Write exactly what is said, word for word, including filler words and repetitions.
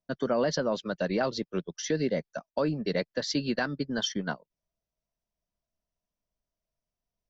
naturalesa dels materials i producció directa o indirecta sigui d'àmbit nacional.